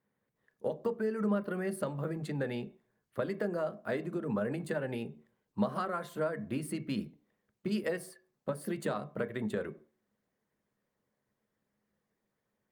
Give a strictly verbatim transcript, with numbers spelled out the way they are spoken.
ఒక్క పేలుడు మాత్రమే సంభవించిందని, ఫలితంగా ఐదుగురు మరణించారని మహారాష్ట్ర డీసీపీ పిఎస్ పస్రిచా ప్రకటించారు.